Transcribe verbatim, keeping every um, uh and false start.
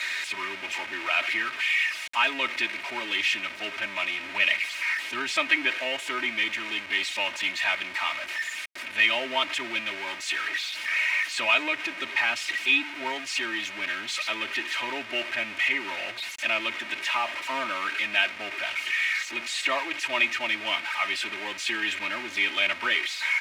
through before we wrap here, I looked at the correlation of bullpen money and winning. There is something that all thirty Major League Baseball teams have in common. They all want to win the World Series. So I looked at the past eight World Series winners, I looked at total bullpen payroll, and I looked at the top earner in that bullpen. Let's start with twenty twenty-one. Obviously, the World Series winner was the Atlanta Braves.